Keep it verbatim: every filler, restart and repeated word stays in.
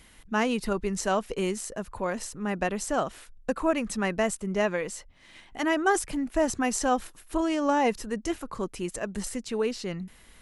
My utopian self is, of course, my better self, according to my best endeavors, and I must confess myself fully alive to the difficulties of the situation.